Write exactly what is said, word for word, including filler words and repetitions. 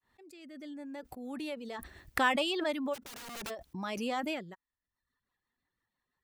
ചെയ്തതിൽ നിന്ന് കൂടിയ വില കടയിൽ വരുമ്പോൾ പറയുന്നത് മര്യാദയല്ല.